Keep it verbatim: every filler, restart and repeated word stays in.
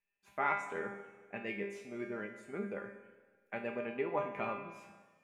faster, and they get smoother and smoother. And then when a new one comes,